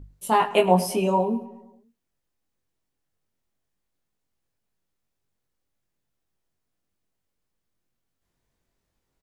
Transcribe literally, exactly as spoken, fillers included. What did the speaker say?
esa emoción.